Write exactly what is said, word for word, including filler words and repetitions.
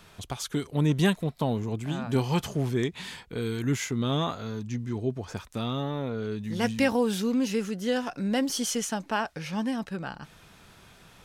Parce qu'on est bien content aujourd'hui ah. de retrouver euh, le chemin euh, du bureau pour certains. Euh, du... L'apéro Zoom, je vais vous dire, même si c'est sympa, j'en ai un peu marre.